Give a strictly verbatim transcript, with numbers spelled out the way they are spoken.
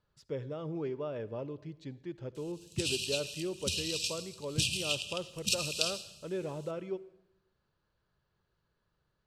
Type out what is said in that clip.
પહેલાં હું એવા અહેવાલોથી ચિંતિત હતો કે વિદ્યાર્થીઓ પચૈયપ્પાની કોલેજની આસપાસ ફરતા હતા અને રાહદારીઓ